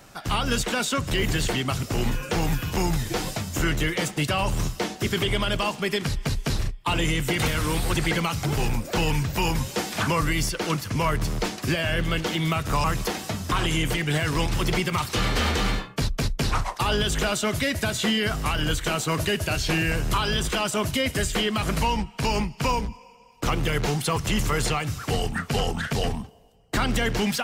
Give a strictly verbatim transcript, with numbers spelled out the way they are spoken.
Alles klar, so geht es. Wir machen um, um, um. Fühlt ihr es nicht auch? Ich bewege meinen Bauch mit dem... Alle hier wir herum und die Biege macht bum, bum, bum. Maurice und Mort lärmen im Akkord. Alle hier wirbeln herum und die Biege macht... Alles klar, so geht das hier. Alles klar, so geht das hier. Alles klar, so geht es. Wir machen bum, bum, bum. Kann der Bums auch tiefer sein? Bum, bum, bum. Kann der Bums